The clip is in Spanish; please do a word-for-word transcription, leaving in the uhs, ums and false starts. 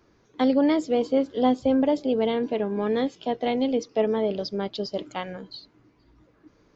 Algunas veces, las hembras liberan feromonas que atraen el esperma de los machos cercanos.